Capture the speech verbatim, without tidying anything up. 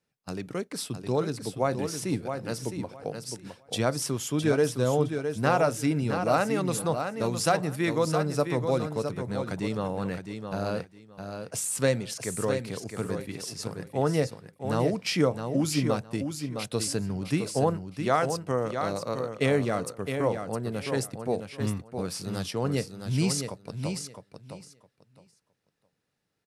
Ali brojke su Ali dolje zbog wide receiver, ne zbog Mahomesa. Znači ja bi se usudio reći da je on na razini od lani, odnosno da u zadnje dvije godine on je zapravo bolji quarterback nego kad je imao one svemirske brojke u prve dvije sezone. On je naučio uzimati što se nudi. On yards per, air yards per throw, on je na šest i pol. Znači on je nisko po tom.